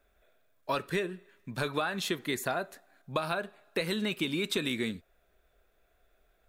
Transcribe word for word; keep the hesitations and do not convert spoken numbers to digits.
और फिर भगवान शिव के साथ बाहर टहलने के लिए चली गईं।